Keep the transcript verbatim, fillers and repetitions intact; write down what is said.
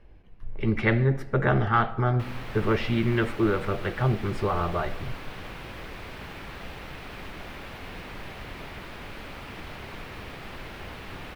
In Chemnitz begann Hartmann, für verschiedene frühe Fabrikanten zu arbeiten.